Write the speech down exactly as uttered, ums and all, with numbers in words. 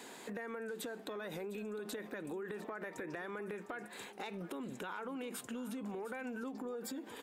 Diamond রয়েছে, আর তলায় hanging রয়েছে একটা গোল্ডের পার্ট, একটা ডায়মন্ডের পার্ট। একদম দারুণ এক্সক্লুসিভ মডার্ন লুক রয়েছে।